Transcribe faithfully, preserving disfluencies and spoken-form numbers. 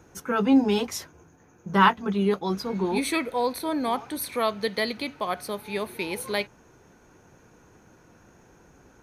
Scrubbing makes that material also go. You should also not to scrub the delicate parts of your face like